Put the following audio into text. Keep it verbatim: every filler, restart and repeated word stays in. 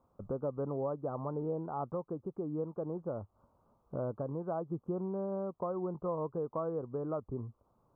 Teka ben wo jamon yen atoke chike yen kanisa. Kanisa achi chen koi winto ke koi erbe latin.